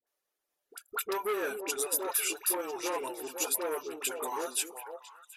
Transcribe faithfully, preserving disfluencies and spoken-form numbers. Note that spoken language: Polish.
Próbuję, czy zostawszy twoją żoną, przestałabym cię kochać?